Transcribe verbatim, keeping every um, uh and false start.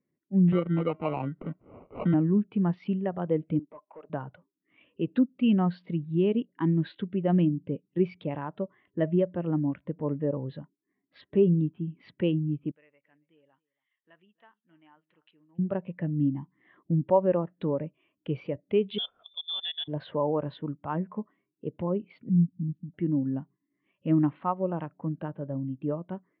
un giorno dopo l'altro, fino all'ultima sillaba del tempo accordato, e tutti i nostri ieri hanno stupidamente rischiarato la via per la morte polverosa. Spegniti, spegniti, breve candela. La vita non è altro che un'ombra che cammina, un povero attore che si atteggia la sua ora sul palco e poi più nulla. È una favola raccontata da un idiota